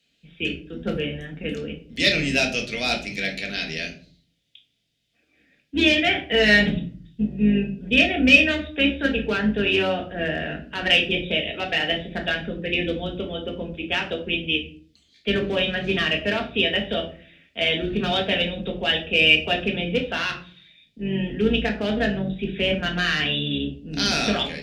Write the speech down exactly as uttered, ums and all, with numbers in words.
Sì, tutto bene, anche lui. Viene ogni tanto a trovarti in Gran Canaria? Viene, eh, mh, viene meno spesso di quanto io eh, avrei piacere. Vabbè, adesso è stato anche un periodo molto molto complicato, quindi te lo puoi immaginare. Però sì, adesso eh, l'ultima volta è venuto qualche, qualche mese fa. Mm, L'unica cosa non si ferma mai mm, Ah, ok. troppo